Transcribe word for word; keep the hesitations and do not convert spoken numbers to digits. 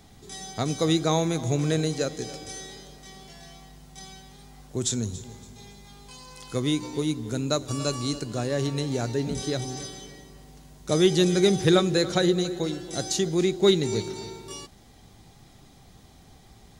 हम कभी गांव में घूमने नहीं जाते थे, कुछ नहीं, कभी कोई गंदा फंदा गीत गाया ही नहीं, याद ही नहीं किया हमने, कभी जिंदगी में फिल्म देखा ही नहीं, कोई अच्छी बुरी कोई नहीं देखा।